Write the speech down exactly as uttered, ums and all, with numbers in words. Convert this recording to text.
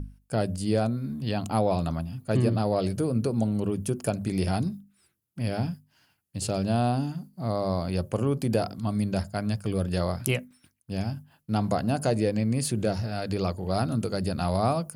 kajian yang awal namanya. Kajian hmm. awal itu untuk mengerucutkan pilihan, ya. Misalnya uh, ya perlu tidak memindahkannya ke luar Jawa. Yeah. Ya. Nampaknya kajian ini sudah uh, dilakukan untuk kajian awal